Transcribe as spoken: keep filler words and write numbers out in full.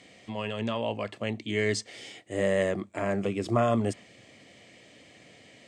mine I know over twenty years, um, and like his mum and his